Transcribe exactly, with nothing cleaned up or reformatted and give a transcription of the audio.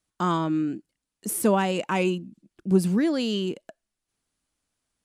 Um, so I, I was really